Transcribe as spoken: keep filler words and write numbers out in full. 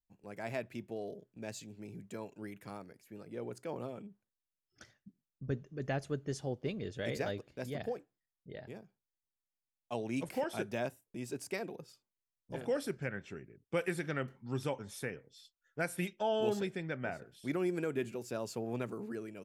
Like, I had people messaging me who don't read comics being like, yo, what's going on? But but that's what this whole thing is, right? Exactly. Like, that's yeah. the point. Yeah. Yeah. A leak, of course a it, death, these it's scandalous. Of yeah. course it penetrated. But is it going to result in sales? That's the only we'll thing that matters. We'll we don't even know digital sales, so we'll never really know